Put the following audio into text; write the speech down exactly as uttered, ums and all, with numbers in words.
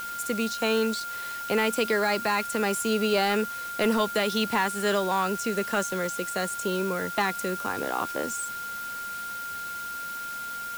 to be changed, and I take it right back to my C V M and hope that he passes it along to the customer success team or back to the climate office.